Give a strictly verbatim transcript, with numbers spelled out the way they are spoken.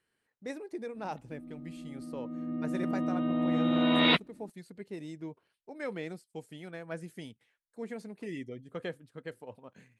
Mesmo não entendendo nada, né, porque é um bichinho só, mas ele vai estar lá acompanhando, super fofinho, super querido, o meu menos fofinho, né, mas enfim, continua sendo querido de qualquer de qualquer forma.